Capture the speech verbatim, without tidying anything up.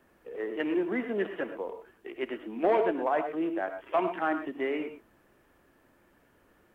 And the reason is simple. It is more than likely that sometime today,